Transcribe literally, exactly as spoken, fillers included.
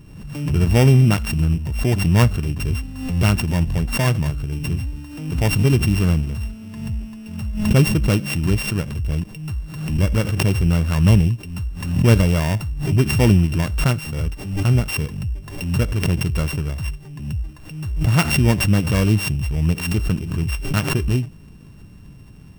With a volume maximum of forty microliters down to one point five microliters, the possibilities are endless. Place the plates you wish to replicate, let replicator know how many, where they are, which volume you'd like transferred, and that's it. Replicator does the rest. Perhaps you want to make dilutions or mix different liquids accurately.